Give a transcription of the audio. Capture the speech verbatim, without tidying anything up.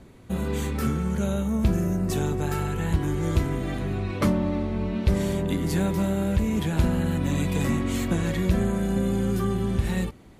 불어오는 저 바람은 잊어버리라 내게 말을